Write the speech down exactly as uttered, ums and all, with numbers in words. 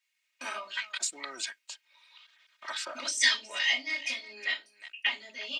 اه حاسس ان انا زهقت. عارفه انا بص هو انا كان انا ضايقني